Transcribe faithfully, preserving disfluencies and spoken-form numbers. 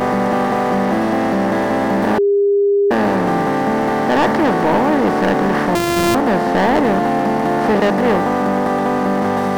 Será que é bom? Será que ele funciona? Sério? Você já viu?